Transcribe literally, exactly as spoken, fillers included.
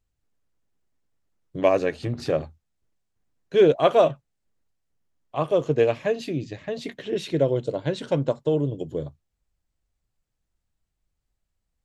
맞아, 김치야. 그 아까 아까 그 내가 한식이지. 한식 클래식이라고 했잖아. 한식 하면 딱 떠오르는 거 뭐야?